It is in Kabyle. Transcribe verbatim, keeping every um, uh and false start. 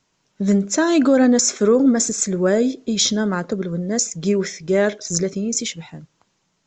D netta i yuran asefru Mass Aselway i yecna Meɛtub Lwennas deg yiwet gar tezlatin-is icebḥen.